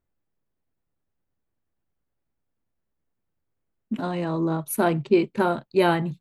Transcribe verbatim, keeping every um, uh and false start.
Ay Allah'ım, sanki ta yani